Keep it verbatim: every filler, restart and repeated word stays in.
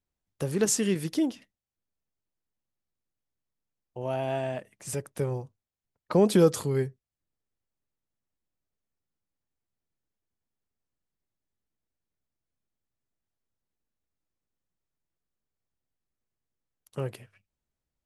T'as vu la série Viking? Ouais, exactement. Comment tu l'as trouvé? Ok.